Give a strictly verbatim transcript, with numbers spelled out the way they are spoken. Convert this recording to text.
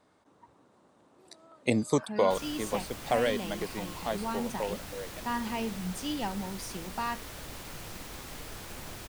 In football, he was a Parade magazine high school All-American. 但係唔知有冇小巴